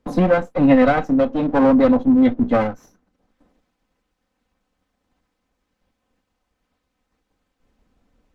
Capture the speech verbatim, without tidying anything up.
conocidas en general, sino aquí en Colombia no son muy escuchadas.